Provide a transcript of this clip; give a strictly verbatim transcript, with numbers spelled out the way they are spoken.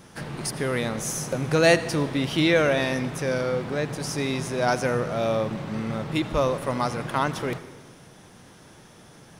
experience. I'm glad to be here and uh, glad to see the other um, people from other countries.